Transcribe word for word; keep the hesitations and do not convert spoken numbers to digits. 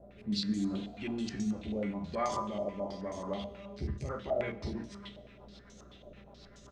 gis nañu jël nañ seen matuwaay bu baax a baax a baax a baax a baax pour préparer pour